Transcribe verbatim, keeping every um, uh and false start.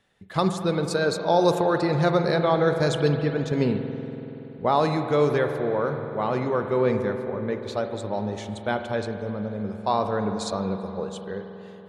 He comes to them and says, "All authority in heaven and on earth has been given to me. While you go, therefore, while you are going, therefore, and make disciples of all nations, baptizing them in the name of the Father, and of the Son, and of the Holy Spirit,